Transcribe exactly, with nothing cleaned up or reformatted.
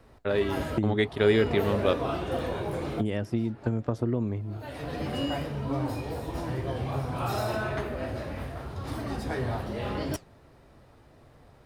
¿verdad? Y como Sí, que quiero divertirme un rato. y así te me pasó lo mismo.